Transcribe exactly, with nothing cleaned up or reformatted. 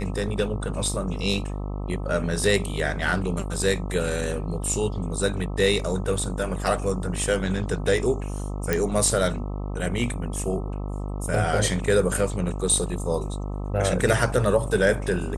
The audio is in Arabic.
تاني ده ممكن اصلا ايه يبقى مزاجي، يعني عنده مزاج آه، مبسوط، مزاج متضايق، او انت مثلا تعمل حركه وانت مش فاهم ان انت تضايقه، فيقوم مثلا رميك من فوق. فعشان كده بخاف من القصه دي خالص. عشان لا كده حتى انا رحت لعبت